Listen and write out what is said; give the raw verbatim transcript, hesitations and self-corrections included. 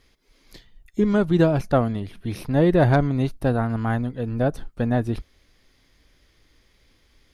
Immer wieder erstaunlich, wie schnell der Herr Minister seine Meinung ändert, wenn er sich